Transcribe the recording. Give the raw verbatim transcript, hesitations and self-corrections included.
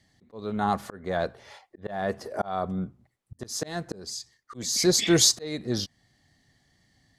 People to not forget that um, DeSantis, whose sister state is